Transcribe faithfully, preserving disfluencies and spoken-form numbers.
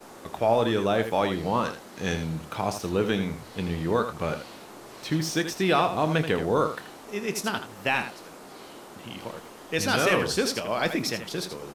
a quality of life all you want and cost of living in New York, but two sixty, I'll, I'll make it work. It, it's not that New York. It's not no. San Francisco. I think San Francisco is